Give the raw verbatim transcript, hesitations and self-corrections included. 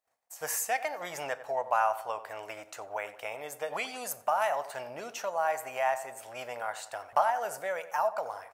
The second reason that poor bile flow can lead to weight gain is that we use bile to neutralize the acids leaving our stomach. Bile is very alkaline,